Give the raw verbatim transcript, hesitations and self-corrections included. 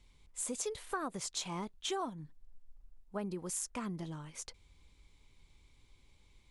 Sit in Father's chair, John. Wendy was scandalised.